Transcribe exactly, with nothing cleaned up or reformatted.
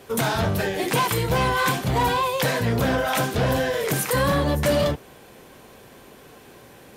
And everywhere I play, anywhere I play, it's gonna be